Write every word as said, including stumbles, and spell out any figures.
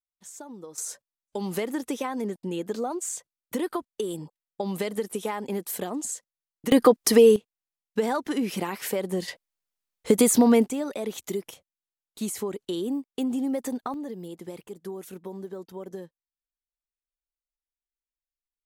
Sandos. Om verder te gaan in het Nederlands, druk op één. Om verder te gaan in het Frans, druk op twee. We helpen u graag verder. Het is momenteel erg druk. Kies voor één indien u met een andere medewerker doorverbonden wilt worden.